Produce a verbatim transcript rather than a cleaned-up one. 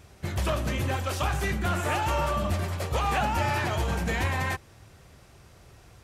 Sou filha de Oxóssi caçador.